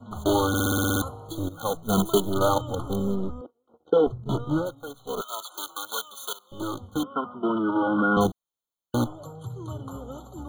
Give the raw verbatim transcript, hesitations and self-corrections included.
for you to help them figure out what they need. So, you're a Pricewater housekeeper, like you said, you're pretty comfortable in your role now.